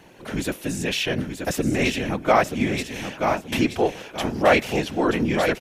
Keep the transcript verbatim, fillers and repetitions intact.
who's a physician. Who's a That's physician. amazing how God used how God people to write His word and use their